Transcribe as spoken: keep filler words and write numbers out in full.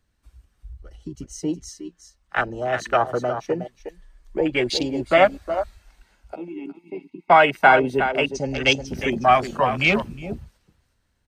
heated seats, and the air aforementioned. Radio C D player. Only fifty-five thousand eight hundred eighty-three miles from you.